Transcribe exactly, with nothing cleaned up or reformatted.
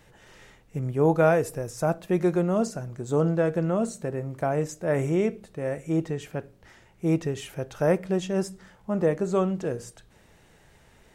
Im Yoga ist der sattvige Genuss ein gesunder Genuss, der den Geist erhebt, der ethisch, ethisch verträglich ist und der gesund ist.